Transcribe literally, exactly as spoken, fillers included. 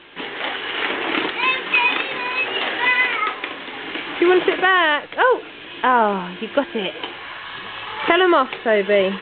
Do you want to sit back? Oh, oh, you got it. Tell them off, Toby.